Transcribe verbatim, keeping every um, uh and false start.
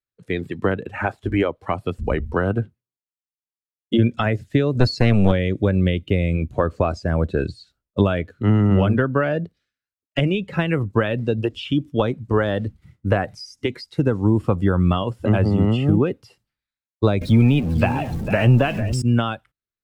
fancy bread. It has to be a processed white bread. You, I feel the same way when making pork floss sandwiches. Like mm. Wonder Bread, any kind of bread, the, the cheap white bread that sticks to the roof of your mouth mm-hmm. as you chew it. Like you need that. And that's not